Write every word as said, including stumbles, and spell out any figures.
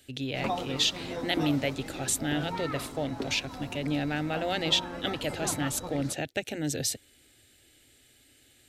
és nem mindegyik használható, de fontosak neked nyilvánvalóan, és amiket használsz koncerteken, az össze